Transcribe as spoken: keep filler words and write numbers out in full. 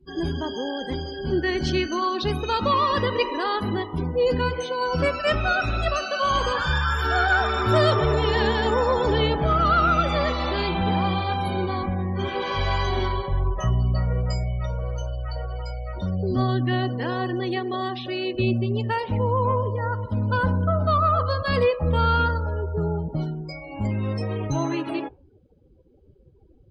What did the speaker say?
Свобода, да чего же свобода прекрасна, и как в желтых цветах небосвода солнце мне улыбается ясно. Благодарная Маше ведь не хожу я, а словно летаю.